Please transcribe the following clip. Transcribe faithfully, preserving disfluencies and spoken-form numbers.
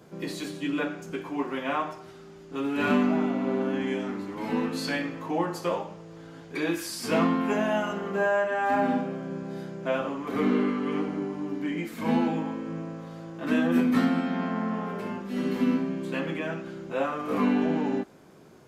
It's just you let the chord ring out. The lions roar. Same chords though. It's something that I have heard before. And then same again. That